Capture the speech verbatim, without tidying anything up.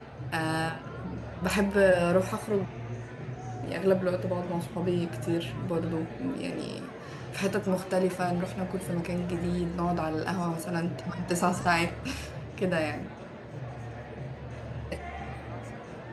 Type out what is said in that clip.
أه بحب اروح اخرج. يعني اغلب الوقت بقعد مع صحابي كتير برضو، يعني في حتت مختلفة، نروح ناكل في مكان جديد، نقعد على القهوة مثلا تمن تسع ساعات كده يعني.